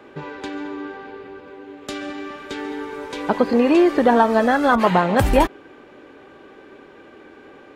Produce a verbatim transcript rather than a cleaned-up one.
Aku sendiri sudah langganan lama banget ya.